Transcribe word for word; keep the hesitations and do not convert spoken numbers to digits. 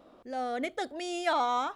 เหรอในตึกมีเหรอ